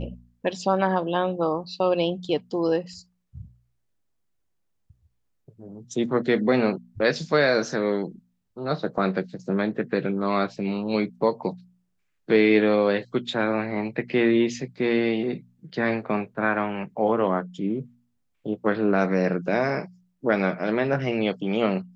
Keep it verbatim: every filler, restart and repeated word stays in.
personas hablando sobre inquietudes. Sí, porque bueno, eso fue hace no sé cuánto exactamente, pero no hace muy poco. Pero he escuchado gente que dice que ya encontraron oro aquí y pues la verdad, bueno, al menos en mi opinión.